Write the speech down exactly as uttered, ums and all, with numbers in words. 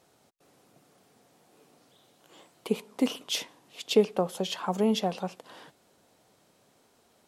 Тэгтэлч хичээл дуусаж хаврын шалгалт